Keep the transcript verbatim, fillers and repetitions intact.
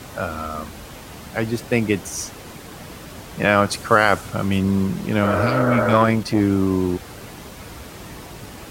Um, I just think it's, you know, it's crap. I mean, you know, how are you going to